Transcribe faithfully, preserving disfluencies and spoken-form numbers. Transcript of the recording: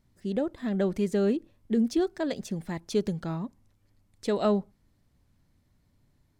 khí đốt hàng đầu thế giới đứng trước các lệnh trừng phạt chưa từng có. Châu Âu